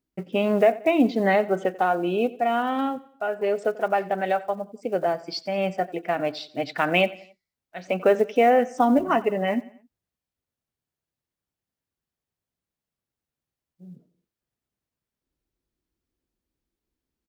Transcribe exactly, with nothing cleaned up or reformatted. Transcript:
Que independe, né, você tá ali pra fazer o seu trabalho da melhor forma possível, dar assistência, aplicar medi medicamento, mas tem coisa que é só um milagre, né. Hum.